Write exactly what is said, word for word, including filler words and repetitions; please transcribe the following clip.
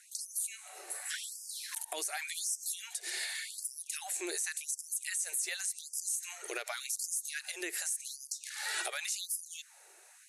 Aus einem gewissen Grund. Taufen ist etwas Essentielles oder bei uns in der Christenheit, aber nicht